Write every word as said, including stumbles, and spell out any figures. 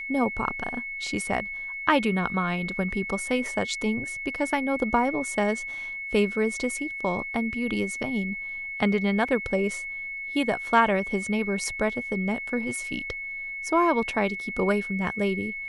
"No, Papa," she said. "I do not mind when people say such things, because I know the Bible says, 'Favor is deceitful, and beauty is vain,' and in another place, 'He that flattereth his neighbor spreadeth a net for his feet.' So I will try to keep away from that lady.